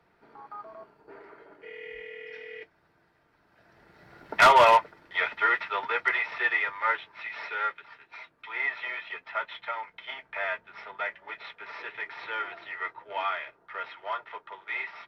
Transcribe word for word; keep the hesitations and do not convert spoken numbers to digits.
Hello, you're through to the Liberty City Emergency Services. Please use your touch-tone keypad to select which specific service you require. Press one for police,